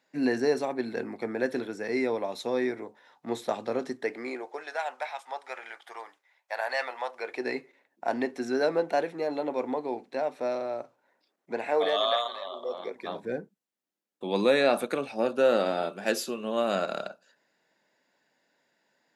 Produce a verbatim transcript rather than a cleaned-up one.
اللي زي يا صاحبي ال المكملات الغذائية والعصاير ومستحضرات التجميل وكل ده هنبيعها في متجر إلكتروني، يعني هنعمل متجر كده إيه على النت زي ما أنت عارفني يعني اللي أنا برمجة وبتاع، فبنحاول يعني إن إحنا نعمل متجر اه كده فاهم. فاهم؟ طب والله على فكرة الحوار ده بحسه ان هو